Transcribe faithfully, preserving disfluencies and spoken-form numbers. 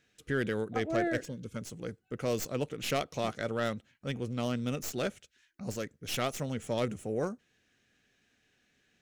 period they were they played excellent defensively, because I looked at the shot clock at around, I think it was nine minutes left. I was like, the shots are only five to four.